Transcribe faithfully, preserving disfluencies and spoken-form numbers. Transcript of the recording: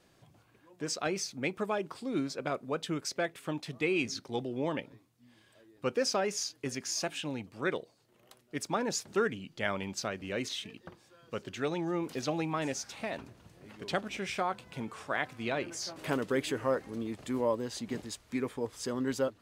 This ice may provide clues about what to expect from today's global warming. But this ice is exceptionally brittle. It's minus thirty down inside the ice sheet, but the drilling room is only minus ten. The temperature shock can crack the ice. It kind of breaks your heart when you do all this. You get these beautiful cylinders up,